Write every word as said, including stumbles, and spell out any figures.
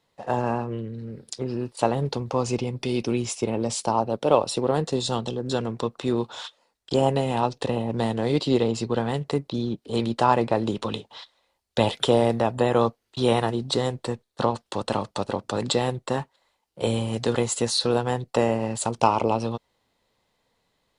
Ehm, il Salento un po' si riempie di turisti nell'estate, però sicuramente ci sono delle zone un po' più piene, altre meno. Io ti direi sicuramente di evitare Gallipoli, perché è davvero piena di gente, troppo, troppa, troppa gente, e dovresti assolutamente saltarla, secondo me.